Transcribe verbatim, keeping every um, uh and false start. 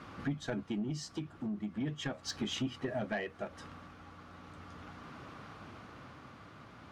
Byzantinistik um die Wirtschaftsgeschichte erweitert.